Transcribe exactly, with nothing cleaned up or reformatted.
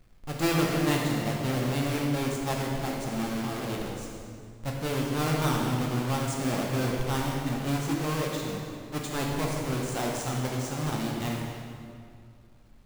I do want to mention that there are many of those other pets among my readers, but there is no harm in giving once more a very plain and easy direction which may possibly save somebody some money and